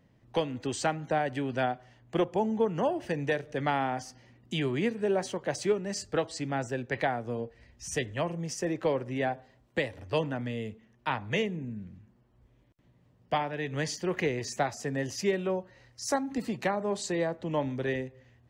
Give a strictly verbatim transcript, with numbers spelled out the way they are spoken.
Con tu santa ayuda, propongo no ofenderte más y huir de las ocasiones próximas del pecado. Señor misericordia, perdóname. Amén. Padre nuestro que estás en el cielo, santificado sea tu nombre.